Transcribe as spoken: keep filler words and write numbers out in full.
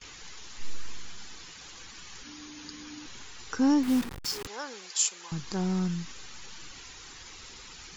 кавер зеленый чемодан.